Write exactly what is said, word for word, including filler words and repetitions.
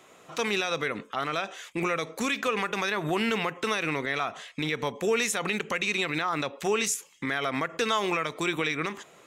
அர்த்தம் இல்லாத போயிடும். அதனால் உங்களோட குறிக்கோள் மட்டும் பார்த்தீங்கன்னா ஒன்று மட்டும்தான் இருக்கணும். ஓகேங்களா? நீங்கள் இப்போ போலீஸ் அப்படின்ட்டு படிக்கிறீங்க அப்படின்னா அந்த போலீஸ் மேலே மட்டும்தான் உங்களோட குறிக்கோள் இருக்கணும்.